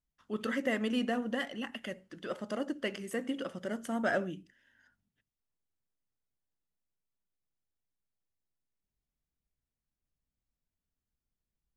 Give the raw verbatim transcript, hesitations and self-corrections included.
وتروحي تعملي ده وده. لا، كانت بتبقى فترات التجهيزات دي بتبقى فترات صعبة قوي.